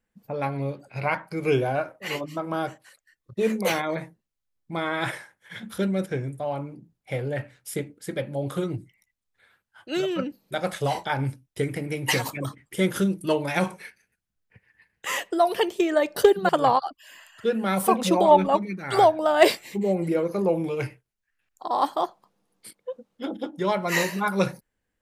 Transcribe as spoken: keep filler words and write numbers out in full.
พลังรักเหลือล้นมาก ๆ ขึ้นมาเว้ย มา ขึ้นมาถึงตอนเห็นเลย สิบ สิบเอ็ดโมงครึ่ง อืแล้วก็ ม แล้วก็ทะเลาะกัน เถียง ๆ ๆ เถียงกัน เที่ยงครึ่งลงแล้ว ลงทันทีเลย ขึ้นมาทะเลาะ ขึ้นมา ส อง ชั่วโมง แล้วลงเลย ชั่วโมงเดียวแล้วก็ลงเลย อ๋อ ยอดมนุษย์มากเลย